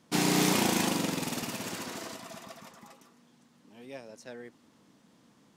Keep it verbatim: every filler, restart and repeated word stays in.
There you go, that's how to